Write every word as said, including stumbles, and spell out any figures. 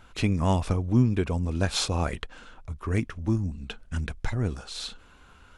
King Arthur wounded on the left side, a great wound and perilous.